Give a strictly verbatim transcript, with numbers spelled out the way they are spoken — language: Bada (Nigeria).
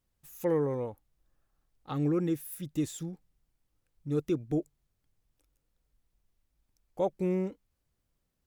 flololo anglo ne fite su ne ote bo ko kun